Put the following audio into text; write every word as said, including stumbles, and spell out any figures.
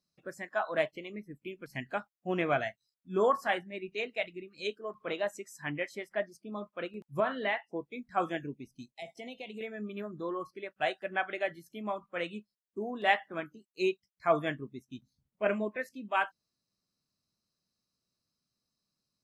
Percent का और H N A में फिफ्टीन परसेंट का होने वाला है। लोट साइज में रिटेल कैटेगरी में एक लोट पड़ेगा सिक्स हंड्रेड शेयर्स का, जिसकी अमाउंट पड़ेगी one lakh fourteen thousand rupees की। एच एन ए कैटेगरी में मिनिमम दो लोट्स के लिए अप्लाई करना पड़ेगा, जिसकी अमाउंट पड़ेगी to lakh twenty eight thousand rupees की। प्रमोटर्स की बात